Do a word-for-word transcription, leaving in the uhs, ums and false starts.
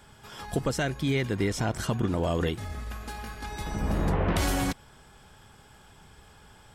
خو په سر کې د دې سات خبرونه واورئ.